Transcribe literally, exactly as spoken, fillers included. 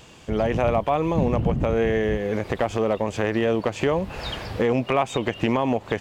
En la isla de La Palma, una apuesta de, en este caso de la Consejería de Educación, eh, un plazo que estimamos que